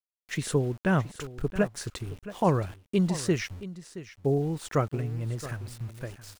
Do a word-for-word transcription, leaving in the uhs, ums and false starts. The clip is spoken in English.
She saw doubt, perplexity, horror, indecision, all struggling in his handsome face.